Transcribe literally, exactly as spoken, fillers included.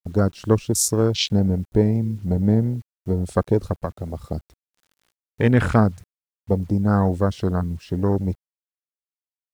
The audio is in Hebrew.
מג"ד שלוש עשרה, שני מ"פים, מ"מ ומפקד חפ"ק המח"ט. אין אחד במדינה האהובה שלנו שלא